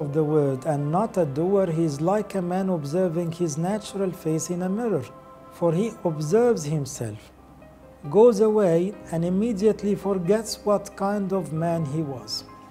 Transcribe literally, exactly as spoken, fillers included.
of the word and not a doer, he is like a man observing his natural face in a mirror. For he observes himself, goes away, and immediately forgets what kind of man he was.